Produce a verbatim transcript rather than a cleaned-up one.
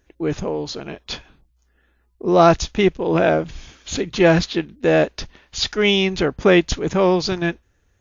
with holes in it. Lots of people have suggested that screens or plates with holes in it